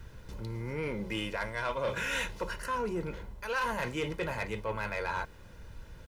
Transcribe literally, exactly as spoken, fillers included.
อืมดีจังครับผมปกติข้าวเย็นแล้วอาหารเย็นนี่เป็นอาหารเย็นประมาณไหนล่ะ